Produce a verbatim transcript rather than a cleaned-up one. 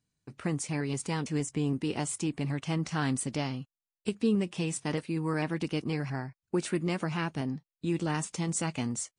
Prince Harry is down to his being B S deep in her ten times a day. It being the case that if you were ever to get near her, which would never happen, you'd last ten seconds.